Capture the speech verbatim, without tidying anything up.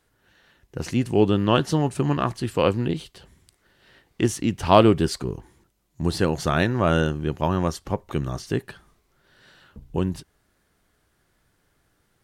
Das Lied wurde neunzehnhundertfünfundachtzig veröffentlicht, ist Italo-Disco. Muss ja auch sein, weil wir brauchen ja was Pop-Gymnastik. Und